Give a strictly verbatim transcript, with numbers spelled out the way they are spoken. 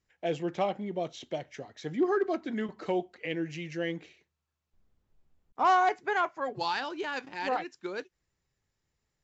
as we're talking about spec trucks. Have you heard about the new Coke energy drink? Uh, it's been out for a while. Yeah, I've had right. it. It's good.